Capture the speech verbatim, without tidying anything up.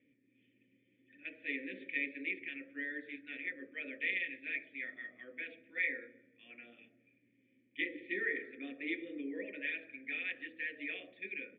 And I'd say in this case, in these kind of prayers, he's not here, but Brother Dan is actually our, our, our best prayer on uh, getting serious about the evil in the world and asking God, just as he ought to, to